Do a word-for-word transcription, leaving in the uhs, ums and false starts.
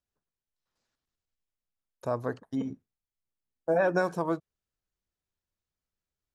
Tava aqui. É, não, tava.